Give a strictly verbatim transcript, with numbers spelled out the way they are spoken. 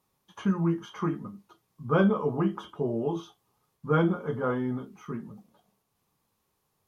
two weeks treatment, then a week's pause, then again treatment.